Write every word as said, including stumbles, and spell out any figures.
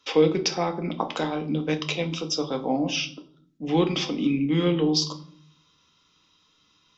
Folgetagen abgehaltene Wettkämpfe zur Revanche wurden von ihnen mühelos gewonnen.